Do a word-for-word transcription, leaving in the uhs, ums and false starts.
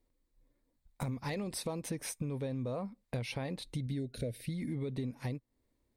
Am einundzwanzigsten November erscheint die Biografie über den ein